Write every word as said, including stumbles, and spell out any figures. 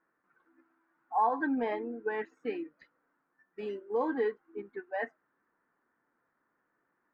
All the men were saved, being loaded into vessels.